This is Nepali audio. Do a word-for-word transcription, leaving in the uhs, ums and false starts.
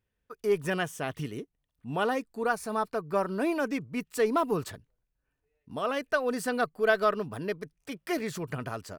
एकजना साथीले मलाई कुरा समाप्त गर्नै नदिई बिचैमा बोल्छन्। मलाई त उनीसँग कुरा गर्नु भन्नेबित्तिकै रिस उठ्न थाल्छ।